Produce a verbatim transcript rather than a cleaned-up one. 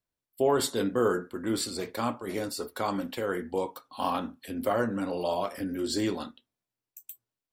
Forrest and Bird produces a comprehensive commentary book on environmental law in New Zealand.